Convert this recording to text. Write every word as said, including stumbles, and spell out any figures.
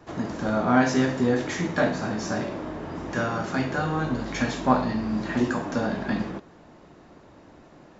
like the R S A F they have three types lah, it's like the fighter one, the transport and helicopter that kind.